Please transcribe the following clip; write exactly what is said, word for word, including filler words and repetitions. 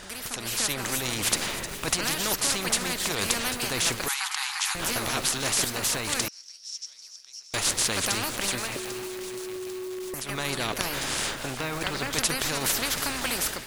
and seemed relieved, but it did not seem to me good that they should brave danger and perhaps lessen their safety. Best safety through made up, and though it was a bitter pill